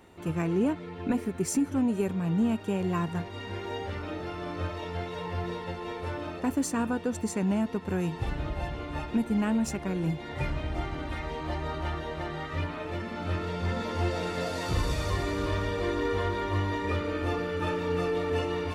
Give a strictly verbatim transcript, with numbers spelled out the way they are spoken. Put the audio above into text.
και Γαλλία μέχρι τη σύγχρονη Γερμανία και Ελλάδα. Κάθε Σάββατο στις εννέα το πρωί με την Άννα Σακαλή.